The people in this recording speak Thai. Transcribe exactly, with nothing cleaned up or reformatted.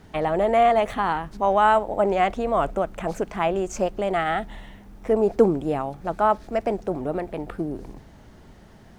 แล้วแน่ๆเลยค่ะเพราะว่าวันนี้ที่หมอตรวจครั้งสุดท้ายรีเช็คเลยนะคือมีตุ่มเดียวแล้วก็ไม่เป็นตุ่มด้วยมันเป็นผื่น